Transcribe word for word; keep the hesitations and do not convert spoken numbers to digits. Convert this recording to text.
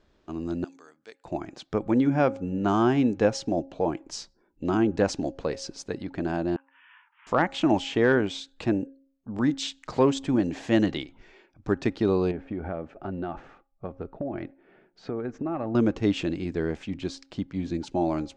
on the number of Bitcoins. But when you have nine decimal points, nine decimal places that you can add in, fractional shares can reach close to infinity, particularly if you have enough of the coin. So it's not a limitation either if you just keep using smaller and